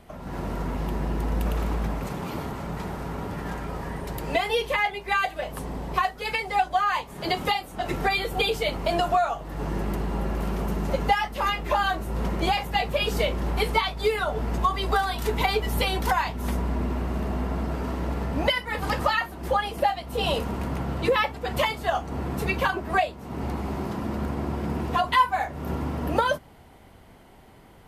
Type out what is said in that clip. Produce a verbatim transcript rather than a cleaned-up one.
Many Academy graduates have given their lives in defense of the greatest nation in the world. If that time comes, the expectation is that you will be willing to pay the same price. Members of the class of twenty seventeen, you had the potential to become great. However, most